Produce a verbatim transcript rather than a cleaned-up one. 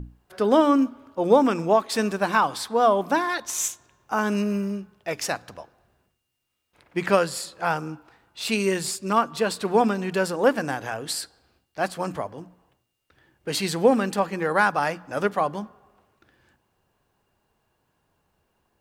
Left alone, a woman walks into the house. Well, that's unacceptable. Because um, she is not just a woman who doesn't live in that house. That's one problem. But she's a woman talking to a rabbi, another problem.